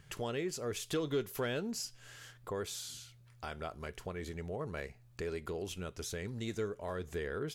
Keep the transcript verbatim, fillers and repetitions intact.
twenties are still good friends. Of course, I'm not in my twenties anymore, and my daily goals are not the same. Neither are theirs.